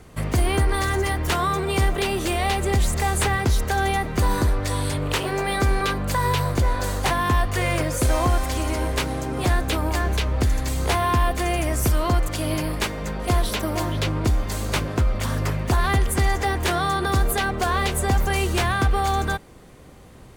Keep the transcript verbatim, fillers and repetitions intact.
Ты на метро мне приедешь сказать, что я там, именно там. Пятые сутки я тут, пятые сутки я жду. Пока пальцы дотронутся пальцев, и я буду.